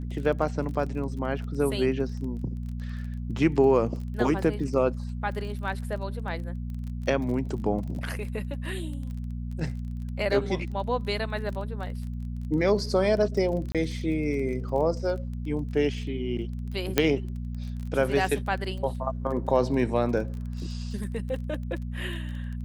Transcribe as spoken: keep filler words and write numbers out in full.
Se estiver passando Padrinhos Mágicos, eu Sim. vejo assim, de boa. Não, Oito Padrinhos, episódios. Padrinhos Mágicos é bom demais, né? É muito bom. Era eu queria... uma bobeira, mas é bom demais. Meu sonho era ter um peixe rosa e um peixe verde, verde pra ver se eles transformavam em Cosmo e Wanda.